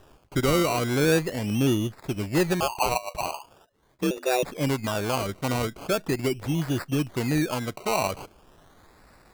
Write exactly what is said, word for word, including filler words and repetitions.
Today I live and move to the rhythm of this God entered my life when I accepted what Jesus did for me on the cross.